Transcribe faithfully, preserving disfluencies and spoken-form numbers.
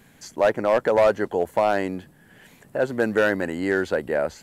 It's like an archaeological find. It hasn't been very many years, I guess.